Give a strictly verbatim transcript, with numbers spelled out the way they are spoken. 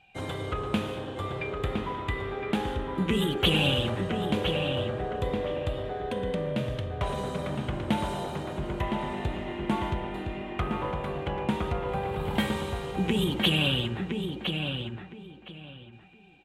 The game. The game. The game. The game.